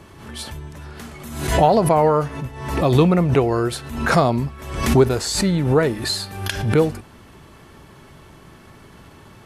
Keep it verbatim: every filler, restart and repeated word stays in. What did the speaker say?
All of our aluminum doors come with a C-race built